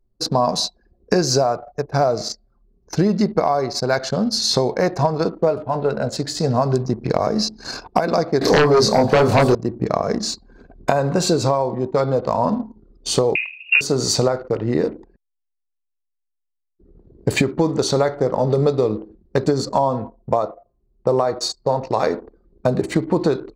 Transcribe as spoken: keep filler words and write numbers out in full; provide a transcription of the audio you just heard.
this mouse is that it has three D P I selections, so eight hundred, twelve hundred, and sixteen hundred D P Is. I like it always on twelve hundred D P Is. And this is how you turn it on. So this is a selector here. If you put the selector on the middle, it is on, but the lights don't light. And if you put it